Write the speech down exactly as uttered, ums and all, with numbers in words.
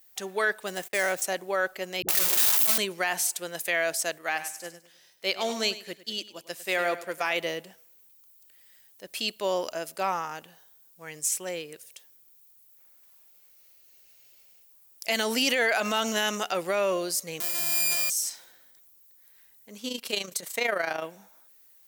to work when the Pharaoh said work, and they could only rest when the Pharaoh said rest, and they only could eat what the Pharaoh provided. The people of God were enslaved. And a leader among them arose named Moses, and he came to Pharaoh